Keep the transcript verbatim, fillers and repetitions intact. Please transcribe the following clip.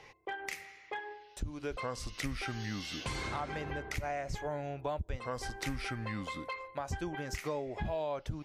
To the Constitution music. I'm in the classroom bumping Constitution music. My students go hard to